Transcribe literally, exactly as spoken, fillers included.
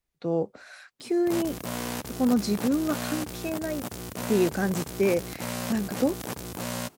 と、急にこの自分は関係ないっていう感じって、なんかどっ